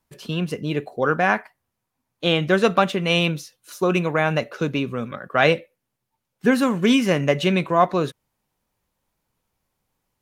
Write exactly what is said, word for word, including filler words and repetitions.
teams that need a quarterback, and there's a bunch of names floating around that could be rumored, right? There's a reason that Jimmy Garoppolo is